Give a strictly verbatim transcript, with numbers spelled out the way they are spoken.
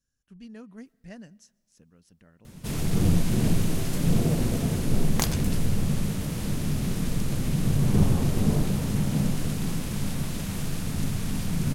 'Twould be no great penance, said Rosa Dartle.